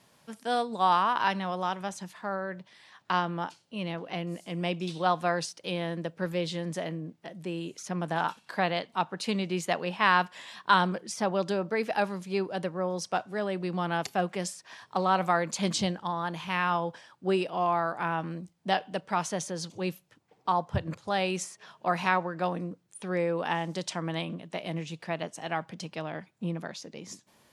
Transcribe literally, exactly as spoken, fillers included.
the law. I know a lot of us have heard, um, you know, and, and maybe well-versed in the provisions and the some of the credit opportunities that we have. Um, so we'll do a brief overview of the rules, but really we want to focus a lot of our attention on how we are, um, the, the processes we've all put in place or how we're going through and determining the energy credits at our particular universities.